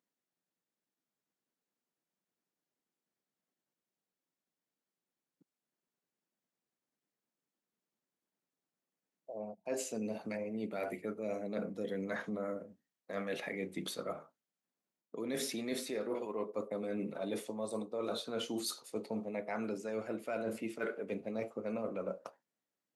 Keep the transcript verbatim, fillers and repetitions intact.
آه، حاسس إن إحنا يعني بعد كده هنقدر إن إحنا نعمل الحاجات دي بصراحة. ونفسي نفسي أروح أوروبا كمان ألف في معظم الدول عشان أشوف ثقافتهم هناك عاملة إزاي، وهل فعلا في فرق بين هناك وهنا ولا لأ.